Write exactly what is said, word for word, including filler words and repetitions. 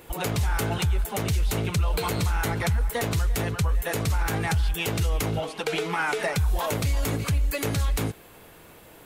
all the time. Only if, only if she can blow my mind. I got hurt that murk, that murk, that's fine. Now she in love and wants to be mine. That quote. I feel you creeping on.